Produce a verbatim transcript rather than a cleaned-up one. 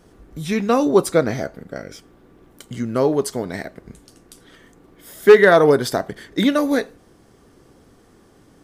You know what's going to happen, guys. You know what's going to happen. Figure out a way to stop it. You know what?